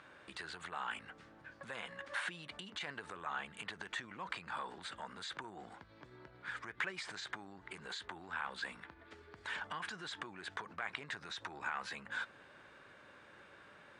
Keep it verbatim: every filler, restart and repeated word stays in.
meters of line. Then feed each end of the line into the two locking holes on the spool. Replace the spool in the spool housing. After the spool is put back into the spool housing,